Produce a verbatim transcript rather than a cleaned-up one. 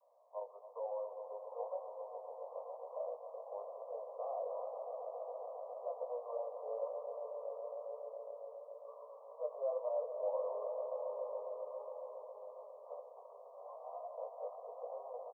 of the soil of the children, of course, the same size. Got the head right there. Got the automatic water. That's the